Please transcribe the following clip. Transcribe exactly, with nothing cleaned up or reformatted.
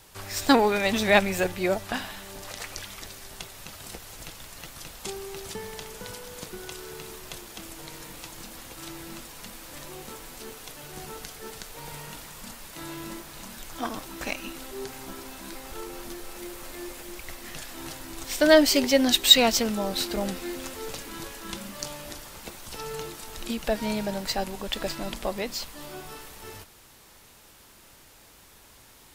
Znowu by mnie drzwiami zabiła. Okej. Zastanawiam się, gdzie nasz przyjaciel monstrum. I pewnie nie będę musiała długo czekać na odpowiedź.